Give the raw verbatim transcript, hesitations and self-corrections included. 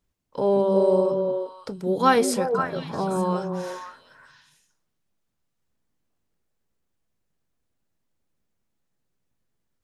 어, 또 뭐가 있을까요? 어,